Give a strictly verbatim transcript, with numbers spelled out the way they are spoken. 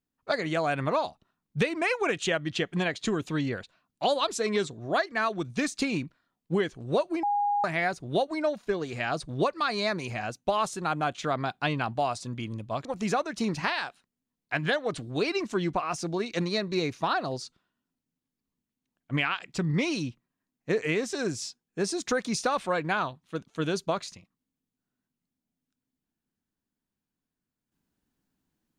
I'm not going to yell at them at all. They may win a championship in the next two or three years. All I'm saying is right now with this team, with what we know has, what we know Philly has, what Miami has, Boston, I'm not sure I'm not, I'm not Boston beating the Bucks, what these other teams have, and then what's waiting for you possibly in the N B A Finals. I mean, I, to me, it, this is this is tricky stuff right now for, for this Bucks team.